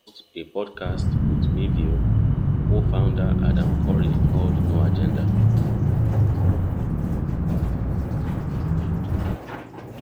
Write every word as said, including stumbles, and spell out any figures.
a podcast with Mavio, co-founder Adam Curry called No Agenda.